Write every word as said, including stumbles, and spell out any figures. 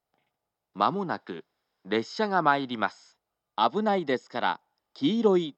まもなく列車が参ります。危ないですから黄色い